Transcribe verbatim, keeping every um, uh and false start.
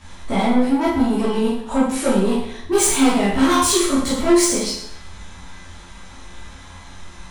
Then, looking up eagerly, hopefully, "Miss Heather, perhaps you've got to post it."